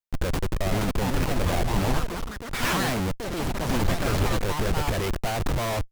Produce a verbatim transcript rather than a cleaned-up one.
hány kerékpárt, ha